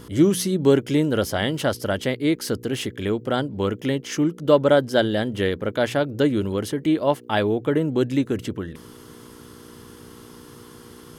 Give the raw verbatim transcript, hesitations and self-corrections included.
UC. बर्कलींत रसायनशास्त्राचें एक सत्र शिकले उपरांत बर्कलेंत शुल्क दोबराद जाल्ल्यान जयप्रकाशाक द युनिव्हर्सिटी ऑफ आयओवाकडेन बदली करची पडली.